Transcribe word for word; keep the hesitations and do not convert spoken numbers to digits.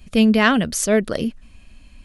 thing down absurdly.